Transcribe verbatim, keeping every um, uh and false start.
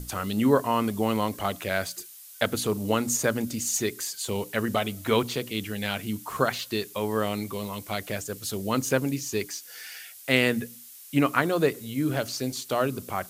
time, and you were on the Going Long podcast, episode one seventy-six. So everybody go check Adrian out. He crushed it over on Going Long podcast, episode one seventy-six. And, you know, I know that you have since started the podcast